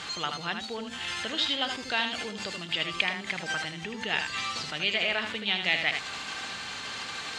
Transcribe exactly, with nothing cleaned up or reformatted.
Pelabuhan pun terus dilakukan untuk menjadikan Kabupaten Duga sebagai daerah penyangga daerah